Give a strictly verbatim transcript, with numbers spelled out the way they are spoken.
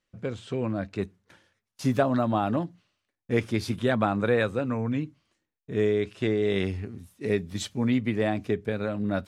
persona che ci dà una mano e che si chiama Andrea Zanoni, eh, che è disponibile anche per una